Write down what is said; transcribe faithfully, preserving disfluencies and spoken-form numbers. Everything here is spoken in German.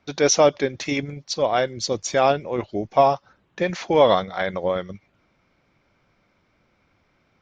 deshalb den Themen zu einem sozialen Europa den Vorrang einräumen.